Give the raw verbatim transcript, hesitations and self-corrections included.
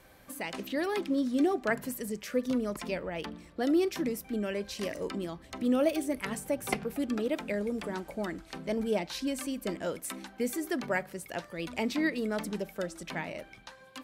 Sec. If you're like me, you know breakfast is a tricky meal to get right. Let me introduce Pinole Chia Oatmeal. Pinole is an Aztec superfood made of heirloom ground corn. Then we add chia seeds and oats. This is the breakfast upgrade. Enter your email to be the first to try it.